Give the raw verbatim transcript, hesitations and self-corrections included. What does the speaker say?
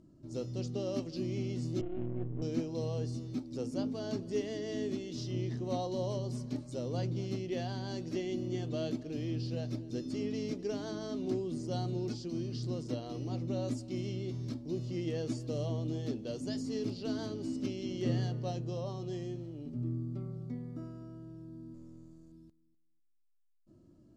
За то, что в жизни былось, за запах девичьих волос, за лагеря, где небо крыша, за телеграмму замуж вышла, за марш-броски, глухие стоны, да за сержантские погоны.